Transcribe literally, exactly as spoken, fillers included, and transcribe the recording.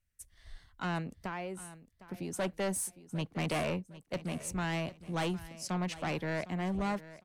Um, guys, um, reviews like this make my day. It makes my life so much brighter, and I love